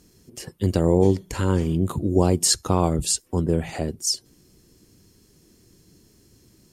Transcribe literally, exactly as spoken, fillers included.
and are all tying white scarves on their heads.